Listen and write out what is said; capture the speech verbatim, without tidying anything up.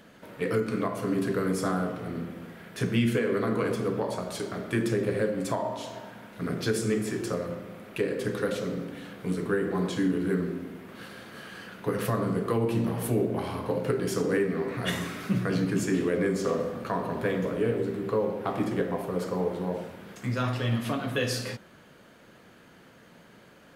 it opened up for me to go inside. And to be fair, when I got into the box, I, t I did take a heavy touch, and I just nicked it to get it to Kresh, and it was a great one two with him. Got in front of the goalkeeper, I thought, oh, I've got to put this away now. And as you can see, it went in, so I can't complain. But yeah, it was a good goal. Happy to get my first goal as well. Exactly, and in front of this